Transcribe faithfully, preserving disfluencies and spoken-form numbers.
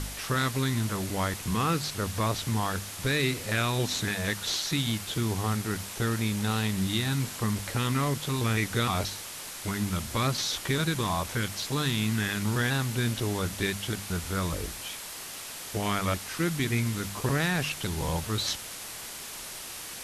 traveling in a white Mazda bus marked B L X C two hundred thirty-nine yen from Kano to Lagos, when the bus skidded off its lane and rammed into a ditch at the village, while attributing the crash to overspeed.